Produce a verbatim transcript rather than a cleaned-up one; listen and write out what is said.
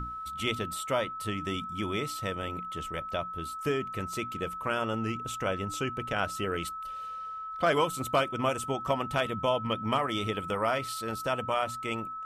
jetted straight to the U S, having just wrapped up his third consecutive crown in the Australian Supercar Series. Clay Wilson spoke with motorsport commentator Bob McMurray ahead of the race and started by asking